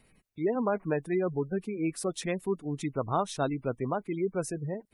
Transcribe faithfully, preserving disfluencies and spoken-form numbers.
यह मठ मैत्रेय बुद्ध की एक सौ छह फुट ऊंची प्रभावशाली प्रतिमा के लिए प्रसिद्ध है।